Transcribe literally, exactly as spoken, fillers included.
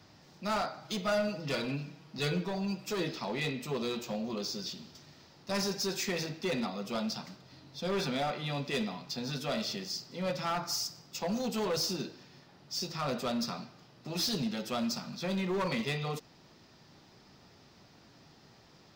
那一般人人工最讨厌做的是重复的事情，但是这却是电脑的专长。所以为什么要应用电脑程式撰写？因为它重复做的事是它的专长，不是你的专长。所以你如果每天都